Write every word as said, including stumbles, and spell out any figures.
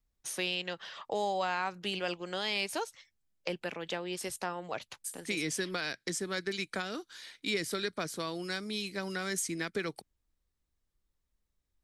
Fino, o Advil o alguno de esos, el perro ya hubiese estado muerto. Sí, Entonces, ese es más, ese es más delicado y eso le pasó a una amiga, una vecina, pero